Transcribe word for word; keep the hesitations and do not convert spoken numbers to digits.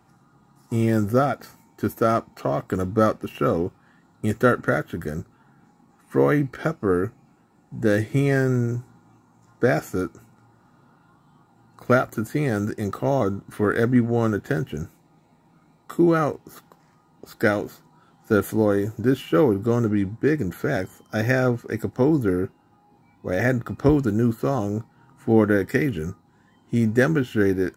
And that, to stop talking about the show and start practicing, Floyd Pepper, the hand Bassett, clapped his hand and called for everyone's attention. Cool out, Scouts, said Floyd. This show is going to be big. In fact, I have a composer, well, I had composed a new song for the occasion. He demonstrated